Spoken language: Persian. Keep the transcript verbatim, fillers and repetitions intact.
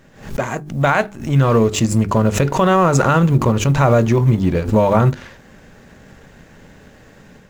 بعد بعد اینا رو چیز میکنه، فکر کنم از عمد میکنه چون توجه میگیره واقعا.